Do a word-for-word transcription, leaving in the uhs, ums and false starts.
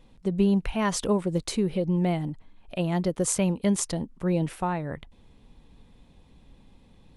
The beam passed over the two hidden men, and at the same instant Brian fired.